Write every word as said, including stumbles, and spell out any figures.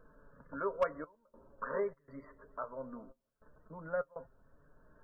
Le royaume préexiste avant nous. Nous ne l'inventons pas.